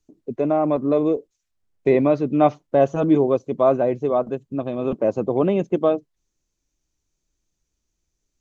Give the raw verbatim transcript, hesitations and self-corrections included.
इतना मतलब फेमस, इतना पैसा भी होगा इसके पास, जाहिर सी बात है, इतना फेमस है, पैसा तो होना ही है इसके पास।